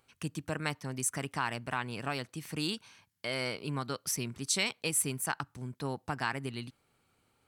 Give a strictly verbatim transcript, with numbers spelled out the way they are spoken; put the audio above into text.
che ti permettono di scaricare brani royalty free eh, in modo semplice e senza appunto pagare delle